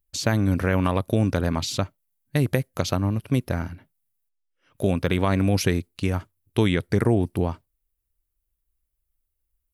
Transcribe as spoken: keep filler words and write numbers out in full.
sängyn reunalla kuuntelemassa, ei Pekka sanonut mitään. Kuunteli vain musiikkia, tuijotti ruutua.